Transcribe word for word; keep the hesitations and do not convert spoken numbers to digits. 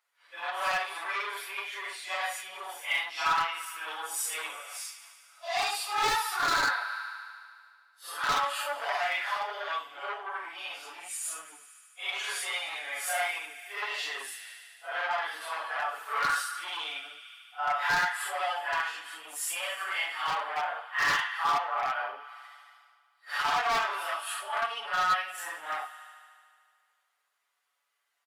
The Milwaukee Raiders features Jets, Eagles, and Giants, Bills, Steelers. It's wrestling! So college football had a couple of noteworthy games, at least some interesting and exciting finishes that I wanted to talk about. The first being a Pac twelve match between Stanford and Colorado at Colorado. Colorado was up twenty-nine to nothing.